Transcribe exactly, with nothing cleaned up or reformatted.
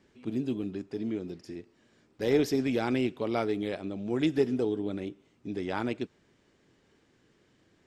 புரிந்து கொண்டு திரும்பி வந்துடுச்சு. தயவு செய்து யானையை கொல்லாதீங்க. அந்த மொழி தெரிந்த ஒருவனை இந்த யானைக்கு